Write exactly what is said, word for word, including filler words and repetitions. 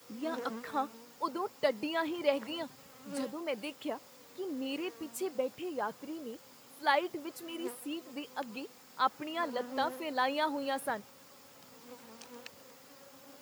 ਦੀਆਂ ਅੱਖਾਂ ਉਦੋਂ ਟੱਡੀਆਂ ਹੀ ਰਹਿ ਗਈਆਂ ਜਦੋਂ ਮੈਂ ਦੇਖਿਆ ਕਿ ਮੇਰੇ ਪਿੱਛੇ ਬੈਠੇ ਯਾਤਰੀ ਨੇ ਫਲਾਈਟ ਵਿੱਚ ਮੇਰੀ ਸੀਟ ਦੇ ਅੱਗੇ ਆਪਣੀਆਂ ਲੱਤਾਂ ਫੈਲਾਈਆਂ ਹੋਈਆਂ ਸਨ।